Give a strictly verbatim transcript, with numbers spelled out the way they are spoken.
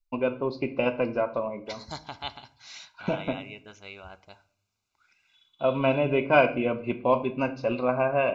मगर तो उसकी तह तक जाता हूँ एकदम। हाँ यार, ये तो सही बात है। अब मैंने देखा कि अब हिप हॉप इतना चल रहा है,